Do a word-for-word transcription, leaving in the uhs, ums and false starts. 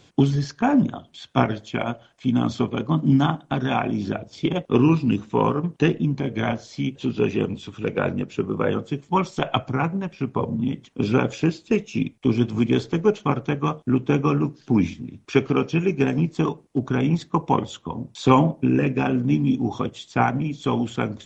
uzyskania wsparcia finansowego na realizację różnych form tej integracji cudzoziemców legalnie przebywających w Polsce. A pragnę przypomnieć, że wszyscy ci, którzy dwudziestego czwartego lutego lub później przekroczyli granicę ukraińsko-polską, są legalnymi uchodźcami, są usankcjonowani